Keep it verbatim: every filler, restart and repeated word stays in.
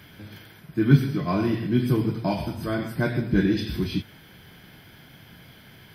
Ihr wisst ja alle, neunzehnhundertachtundzwanzig hat ein Bericht von